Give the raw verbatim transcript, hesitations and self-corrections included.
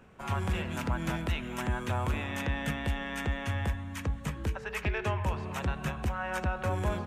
I said the killer don't boss, man, I don't fire, I don't boss.